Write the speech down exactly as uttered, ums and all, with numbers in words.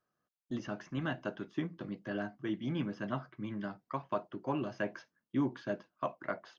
Lisaks nimetatud sümptomitele võib inimese nahk minna kahvatu kollaseks, juuksed hapraks.